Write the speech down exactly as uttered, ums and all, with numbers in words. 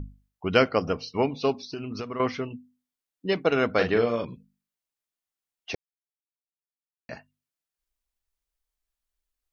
Куда колдовством собственным заброшен? Не пропадем.